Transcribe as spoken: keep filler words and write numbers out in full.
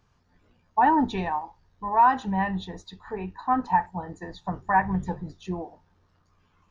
While in jail, Mirage manages to create contact lenses from fragments of his jewel.